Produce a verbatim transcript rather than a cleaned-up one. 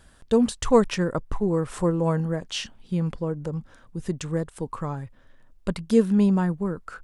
"Don't torture a poor, forlorn wretch," he implored them with a dreadful cry, "but give me my work.